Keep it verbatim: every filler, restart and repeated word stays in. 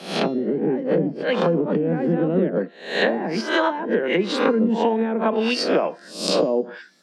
I play with the guys out there. Yeah, he's still out there. He just put a new song out a couple weeks ago. So